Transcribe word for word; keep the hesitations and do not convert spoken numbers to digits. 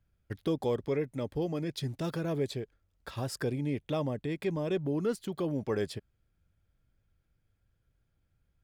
ઘટતો કોર્પોરેટ નફો મને ચિંતા કરાવે છે, ખાસ કરીને એટલા માટે કે મારે બોનસ ચૂકવવું પડે છે.